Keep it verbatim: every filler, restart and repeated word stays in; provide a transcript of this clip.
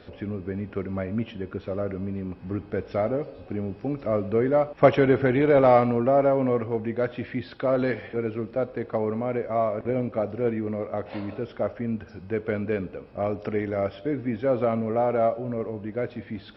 obținut venituri mai mici decât salariul minim brut pe țară, primul punct. Al doilea, face referire la anularea unor obligații fiscale rezultate ca urmare a reîncadrării unor activități ca fiind dependentă. Al treilea aspect vizează anularea unor obligații fiscale